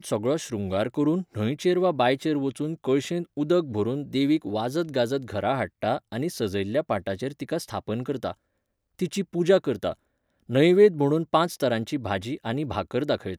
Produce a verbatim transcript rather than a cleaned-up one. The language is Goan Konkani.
सगळो शृंगार करून न्हंयचेर वा बांयचेर वचून कळशेंत उदक भरून देवीक वाजत गाजत घरा हाडटा आनी सजयल्ल्या पाटाचेर तिका स्थापन करता. तिची पुजा करता. नैवेद म्हणून पांच तरांची भाजी आनी भाकर दाखयत.